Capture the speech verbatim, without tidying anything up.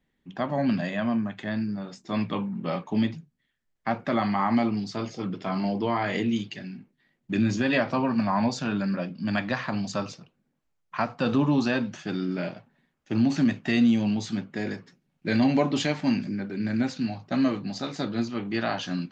متابعه من أيام ما كان ستاند اب كوميدي. حتى لما عمل المسلسل بتاع موضوع عائلي كان بالنسبة لي يعتبر من العناصر اللي مرج- منجحة المسلسل. حتى دوره زاد في ال- في الموسم الثاني والموسم الثالث، لأنهم برضو شافوا إن إن الناس مهتمة بالمسلسل بنسبة كبيرة عشان